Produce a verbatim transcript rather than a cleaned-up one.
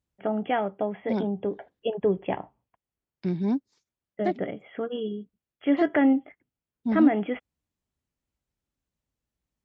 宗教都是印度、嗯、印度教。嗯哼，对对，所以就是跟他们就是